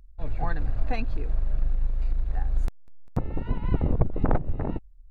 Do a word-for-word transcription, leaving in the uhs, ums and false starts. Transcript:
oh, sure. ornament. Thank you.